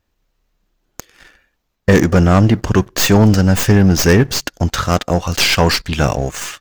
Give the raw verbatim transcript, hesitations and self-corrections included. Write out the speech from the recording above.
Er übernahm die Produktion seiner Filme selbst und trat auch als Schauspieler auf.